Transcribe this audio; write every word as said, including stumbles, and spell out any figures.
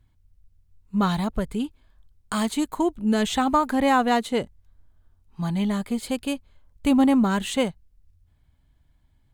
મારા પતિ આજે ખૂબ નશામાં ઘરે આવ્યા છે. મને લાગે છે કે તે મને મારશે.